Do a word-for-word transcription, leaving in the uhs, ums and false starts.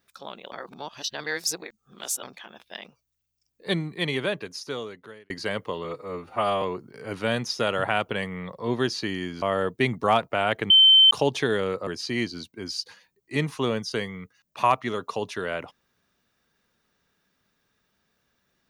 colonial or my own kind of thing. In any event, it's still a great example of, of how events that are happening overseas are being brought back, and culture overseas is, is influencing popular culture at home.